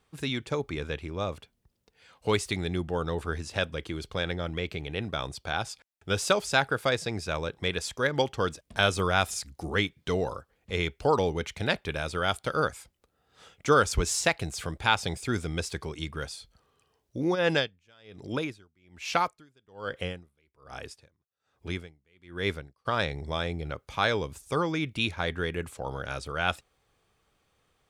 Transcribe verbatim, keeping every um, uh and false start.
of the utopia that he loved. Hoisting the newborn over his head like he was planning on making an inbounds pass, the self-sacrificing zealot made a scramble towards Azarath's Great Door, a portal which connected Azarath to Earth. Joris was seconds from passing through the mystical egress, when a giant laser beam shot through the door and vaporized him, leaving baby Raven crying lying in a pile of thoroughly dehydrated former Azarath.